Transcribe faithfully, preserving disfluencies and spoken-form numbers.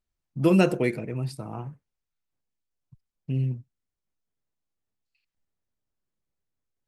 どんなとこ行かれました？うん。